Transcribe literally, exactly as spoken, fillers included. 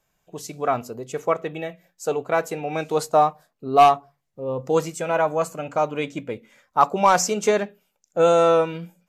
cu siguranță. Deci e foarte bine să lucrați în momentul ăsta la uh, poziționarea voastră în cadrul echipei. Acum, sincer, uh,